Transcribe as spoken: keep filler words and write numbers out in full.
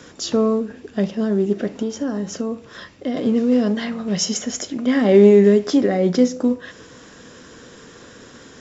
so I cannot really practice lah so in the middle of the night while my sister sleep then I legit like just go